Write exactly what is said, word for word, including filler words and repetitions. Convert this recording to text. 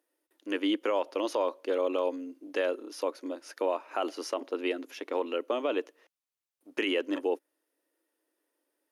när vi pratar om saker eller om det saker som ska vara hälsosamt, att vi ändå försöker hålla det på en väldigt bred nivå.